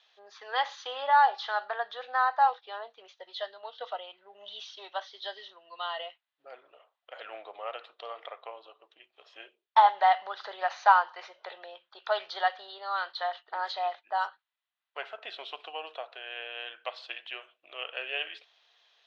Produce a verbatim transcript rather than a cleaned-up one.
se non è sera e c'è una bella giornata, ultimamente mi sta piacendo molto fare lunghissime passeggiate sul lungomare. Bello. Eh, lungomare è tutta un'altra cosa, capito? Sì. Eh beh, molto rilassante se permetti. Poi il gelatino, una certa... Una certa. Ma infatti sono sottovalutate il passeggio. No, hai visto?